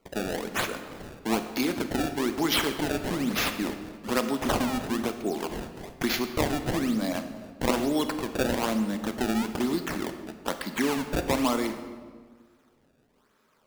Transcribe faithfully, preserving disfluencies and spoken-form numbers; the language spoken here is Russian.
Польза. Вот это как бы большая коррупционностью в работе с ледоколом. То есть вот та рутинная проводка туманная, к которой мы привыкли, так идем по Мары,